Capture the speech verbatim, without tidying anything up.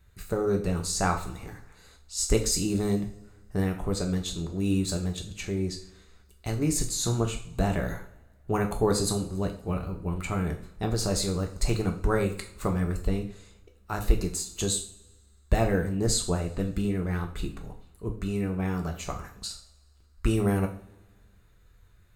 further down south from here. Sticks even, and then of course I mentioned the leaves, I mentioned the trees. At least it's so much better when, of course, it's only like what, what I'm trying to emphasize here, like taking a break from everything. I think it's just better in this way than being around people or being around electronics, being around a